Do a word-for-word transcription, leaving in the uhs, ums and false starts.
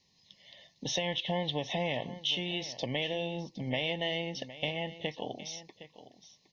The sandwich comes with ham, cheese, tomato, mayonnaise, and pickles.